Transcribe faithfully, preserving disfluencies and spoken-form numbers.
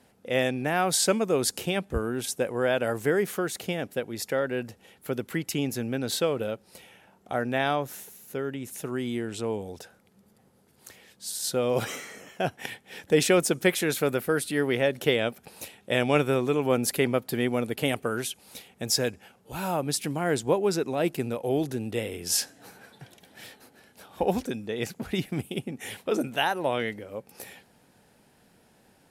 And now some of those campers that were at our very first camp that we started for the preteens in Minnesota are now thirty-three years old. So they showed some pictures for the first year we had camp, and one of the little ones came up to me, one of the campers, and said, "Wow, Mister Myers, what was it like in the olden days?" Olden days? What do you mean? It wasn't that long ago.